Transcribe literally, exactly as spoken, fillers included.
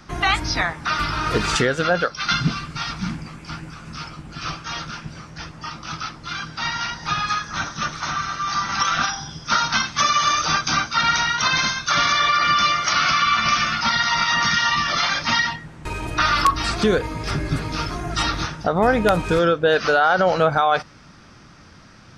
Adventure. It's Cheers Adventure. Let's do it. I've already gone through it a bit, but I don't know how I